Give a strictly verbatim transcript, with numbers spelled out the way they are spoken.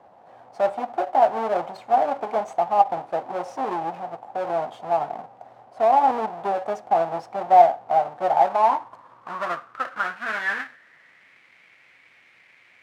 So if you put that ruler just right up against the hopping foot, you'll see you have a quarter inch line. So all I need to do at this point is give that a good eyeball. I'm going to put my hand